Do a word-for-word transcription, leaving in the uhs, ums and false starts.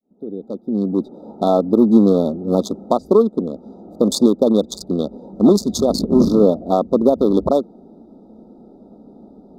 Какими-нибудь а, другими, значит, постройками, в том числе и коммерческими, мы сейчас уже а, подготовили проект.